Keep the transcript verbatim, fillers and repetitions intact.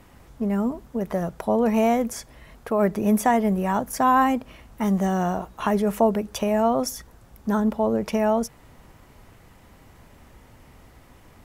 you know, with the polar heads toward the inside and the outside, and the hydrophobic tails, non-polar tails.